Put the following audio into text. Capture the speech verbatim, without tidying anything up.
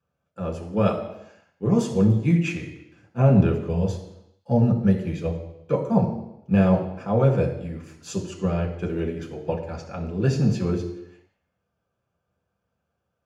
as well. We're also on YouTube and, of course, on make use of dot com. Now, however you've subscribed to the Really Useful podcast and listened to us,